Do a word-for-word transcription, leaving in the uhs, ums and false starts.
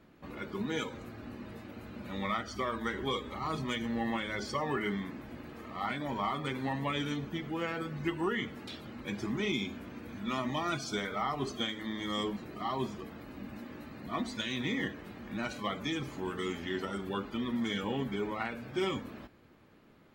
at the mill. And when I started making, look, I was making more money that summer than, I ain't gonna lie, I was making more money than people that had a degree. And to me, in my mindset, I was thinking, you know, I was, I'm staying here. And that's what I did for those years. I worked in the mill, did what I had to do.